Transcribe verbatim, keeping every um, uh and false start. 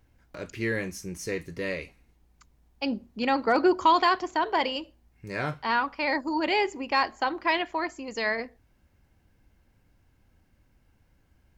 appearance and saved the day. And, you know, Grogu called out to somebody. Yeah. I don't care who it is. We got some kind of Force user.